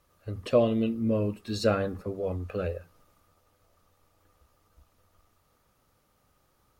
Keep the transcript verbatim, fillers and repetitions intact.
and tournament mode designed for one player.